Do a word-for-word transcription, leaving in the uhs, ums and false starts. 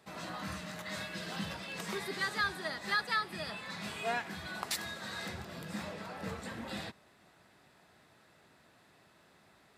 不是，不要这样子，不要这样子。来。